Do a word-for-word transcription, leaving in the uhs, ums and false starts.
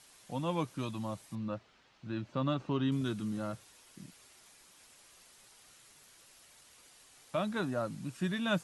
Ona bakıyordum aslında. Sana sorayım dedim ya. Kanka ya bu freelance